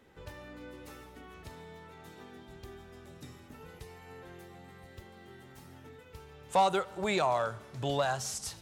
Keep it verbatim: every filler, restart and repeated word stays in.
Father, we are blessed